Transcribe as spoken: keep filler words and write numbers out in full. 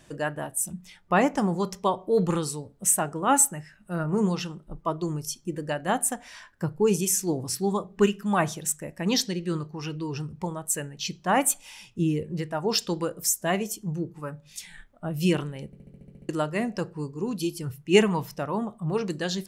догадаться. Поэтому вот по образу согласных мы можем подумать и догадаться, какое здесь слово. Слово «парикмахерская». Конечно, ребенок уже должен полноценно читать, и для того, чтобы вставить буквы верные. Предлагаем такую игру детям в первом, во втором, а может быть даже